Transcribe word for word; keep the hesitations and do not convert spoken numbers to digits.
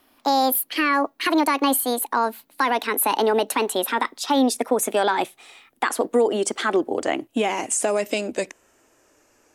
is how having your diagnosis of thyroid cancer in your mid-twenties, how that changed the course of your life. That's what brought you to paddleboarding. Yeah, so I think the